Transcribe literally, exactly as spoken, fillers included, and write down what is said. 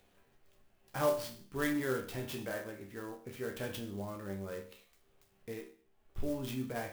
helps bring your attention back. Like if your if your attention is wandering, like it pulls you back